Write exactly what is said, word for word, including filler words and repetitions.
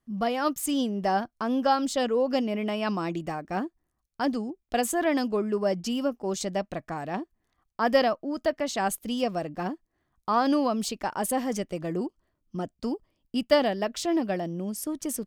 ಬಯಾಪ್ಸಿಯಿಂದ ಅಂಗಾಂಶ ರೋಗನಿರ್ಣಯ ಮಾಡಿದಾಗ, ಅದು ಪ್ರಸರಣಗೊಳ್ಳುವ ಜೀವಕೋಶದ ಪ್ರಕಾರ, ಅದರ ಊತಕಶಾಸ್ತ್ರೀಯ ವರ್ಗ, ಆನುವಂಶಿಕ ಅಸಹಜತೆಗಳು ಮತ್ತು ಇತರ ಲಕ್ಷಣಗಳನ್ನು ಸೂಚಿಸುತ್ತದೆ.